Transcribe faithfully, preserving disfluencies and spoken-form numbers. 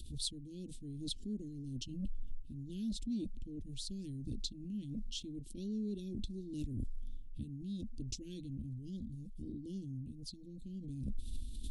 of Sir Godfrey has heard our legend, and last week told her sire that tonight she would follow it out to the letter, and meet the Dragon of Wantley alone in single combat.